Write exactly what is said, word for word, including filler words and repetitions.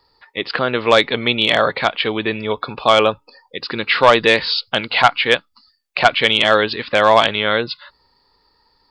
It's kind of like a mini error catcher within your compiler. It's going to try this and catch it, catch any errors if there are any errors.